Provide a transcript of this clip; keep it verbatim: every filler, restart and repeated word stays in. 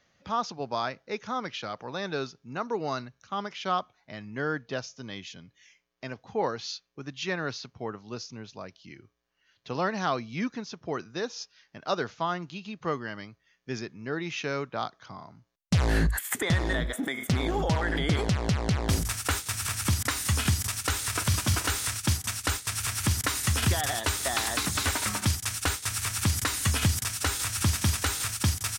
Possible by A Comic Shop, Orlando's number one comic shop and nerd destination. And of course, with the generous support of listeners like you. To learn how you can support this and other fine geeky programming, visit nerdy show dot com. Spandex makes me horny. Got a stash.